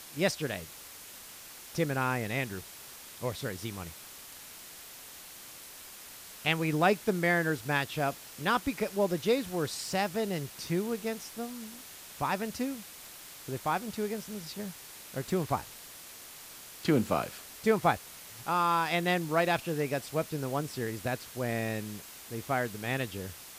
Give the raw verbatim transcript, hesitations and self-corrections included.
yesterday, Tim and I and Andrew, or sorry, Z-Money. And we liked the Mariners matchup, not because, well, the Jays were seven and two against them, five and two. Were they five and two against them this year, or two and five? Two and five. Two and five. Uh, and then right after they got swept in the one series, that's when they fired the manager